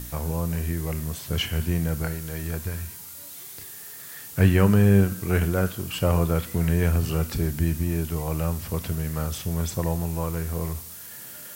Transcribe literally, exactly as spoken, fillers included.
اخوانه و المستشهدین بین یدیه. ایام رحلت و شهادتگونه حضرت بی بی دو عالم فاطمه معصومه سلام الله علیها رو